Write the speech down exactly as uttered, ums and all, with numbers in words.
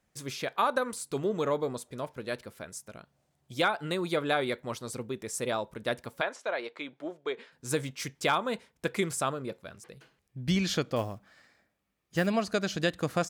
Звище Адамс, тому ми робимо спін-офф про дядька Фенстера. Я не уявляю, як можна зробити серіал про дядька Фенстера, який був би за відчуттями таким самим, як Венздей. Більше того, я не можу сказати, що дядько